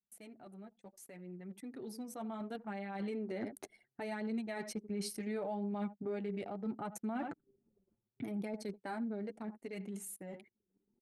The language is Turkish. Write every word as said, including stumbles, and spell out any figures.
Senin adına çok sevindim. Çünkü uzun zamandır hayalindi. Hayalini gerçekleştiriyor olmak, böyle bir adım atmak e, gerçekten böyle takdir edilisi.